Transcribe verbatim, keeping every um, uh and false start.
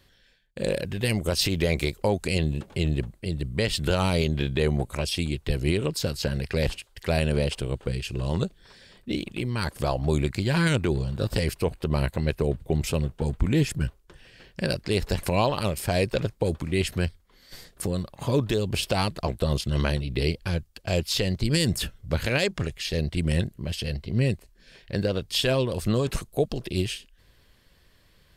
Uh, de democratie, denk ik, ook in, in, de, in de best draaiende democratieën ter wereld, dat zijn de kle- kleine West-Europese landen, die, die maakt wel moeilijke jaren door. En dat heeft toch te maken met de opkomst van het populisme. En dat ligt er vooral aan het feit dat het populisme voor een groot deel bestaat, althans naar mijn idee, uit, uit sentiment. Begrijpelijk sentiment, maar sentiment. En dat het zelden of nooit gekoppeld is